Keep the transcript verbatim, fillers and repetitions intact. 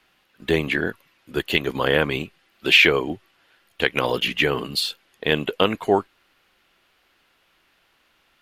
Danger, The King of Miami, The Show, Technology Jones, and Uncorked